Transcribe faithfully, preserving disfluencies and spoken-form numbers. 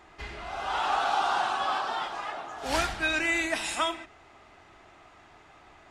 وبريحهم